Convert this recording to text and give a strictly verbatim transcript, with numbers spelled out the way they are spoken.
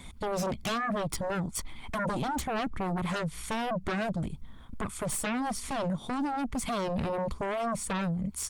There was an angry tumult, and the interrupter would have fared badly, but for Silas Finn holding up his hand and imploring silence.